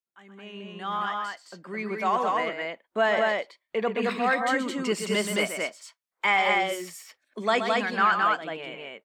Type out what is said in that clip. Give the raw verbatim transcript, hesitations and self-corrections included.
I may, I may not, not agree with, with all, all of it, it but, but it'll, it'll be hard, hard to, to dismiss, dismiss it as liking, liking or not, not liking it. it.